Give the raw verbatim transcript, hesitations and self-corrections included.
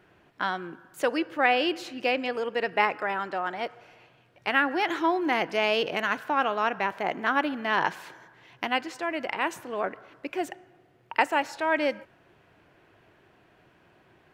Um, so we prayed. She gave me a little bit of background on it. And I went home that day, and I thought a lot about that, not enough. And I just started to ask the Lord, because as I started